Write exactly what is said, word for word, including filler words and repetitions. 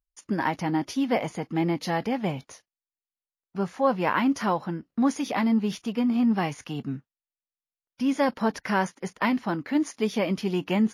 alternative Asset Manager der Welt. Bevor wir eintauchen, muss ich einen wichtigen Hinweis geben. Dieser Podcast ist ein von künstlicher Intelligenz